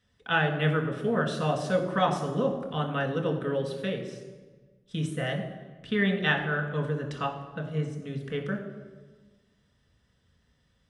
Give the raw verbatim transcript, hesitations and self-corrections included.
I never before saw so cross a look on my little girl's face, he said, peering at her over the top of his newspaper.